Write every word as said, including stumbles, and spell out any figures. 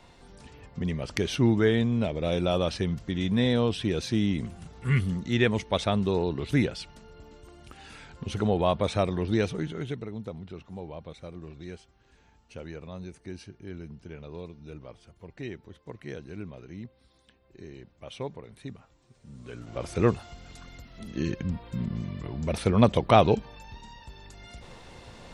Mínimas que suben, habrá heladas en Pirineos y así iremos pasando los días. No sé cómo va a pasar los días. Hoy, hoy se preguntan muchos cómo va a pasar los días Xavi Hernández, que es el entrenador del Barça. ¿Por qué? Pues porque ayer el Madrid eh, pasó por encima del Barcelona. Eh, un Barcelona tocado,